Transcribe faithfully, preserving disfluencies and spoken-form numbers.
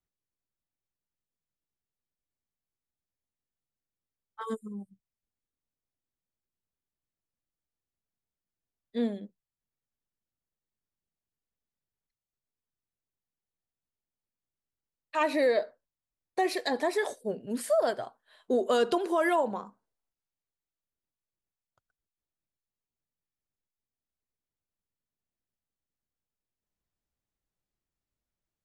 嗯嗯它是，但是呃，它是红色的，我呃东坡肉吗？